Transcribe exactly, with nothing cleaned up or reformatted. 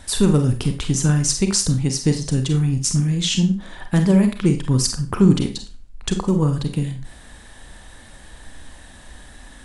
Swiveller kept his eyes fixed on his visitor during its narration, and directly it was concluded, took the word again.